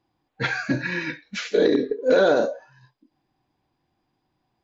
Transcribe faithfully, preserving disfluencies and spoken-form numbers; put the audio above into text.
Feio. Ah,